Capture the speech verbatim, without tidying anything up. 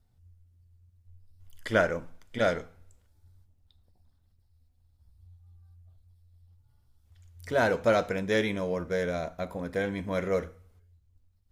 Claro, claro. Claro, para aprender y no volver a, a cometer el mismo error.